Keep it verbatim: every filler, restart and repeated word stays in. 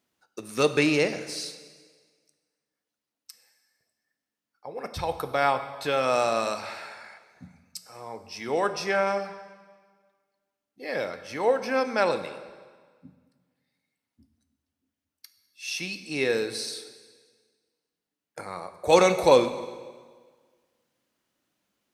The B S. I want to talk about uh, oh, Giorgia. Yeah, Giorgia Meloni. She is, uh, quote unquote,